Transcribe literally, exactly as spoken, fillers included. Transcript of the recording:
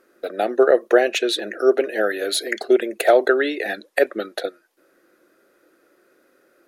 a number of branches in urban areas including Calgary and Edmonton.